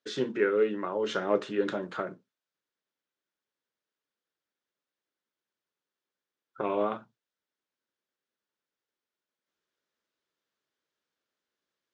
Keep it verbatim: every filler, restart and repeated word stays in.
性别而已嘛，我想要体验看看。好啊。